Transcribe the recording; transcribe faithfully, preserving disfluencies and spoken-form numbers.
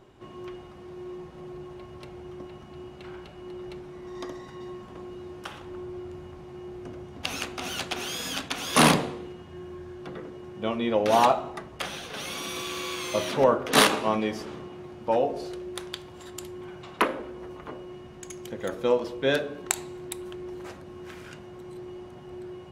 Don't need a lot of torque on these bolts. Take our Phillips bit.